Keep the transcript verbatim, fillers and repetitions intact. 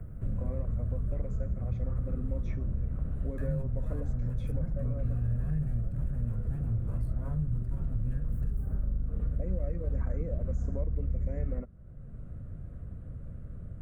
القاهرة، فبضطر أسافر عشان أحضر الماتش وبخلص الماتش بضطر. أيوه أيوه دي حقيقة، بس برضه أنت فاهم أنا